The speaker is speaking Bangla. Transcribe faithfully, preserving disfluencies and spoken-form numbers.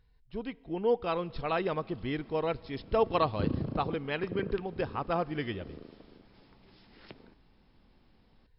যদি কোনো কারণ ছাড়াই আমাকে বের করার চেষ্টাও করা হয়, তাহলে ম্যানেজমেন্টের মধ্যে হাতাহাতি লেগে যাবে।